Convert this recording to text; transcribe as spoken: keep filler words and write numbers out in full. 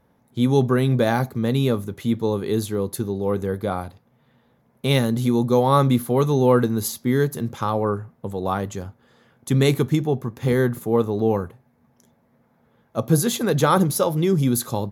He will bring back many of the people of Israel to the Lord their God. And he will go on before the Lord in the spirit and power of Elijah, to make a people prepared for the Lord. A position that John himself knew he was called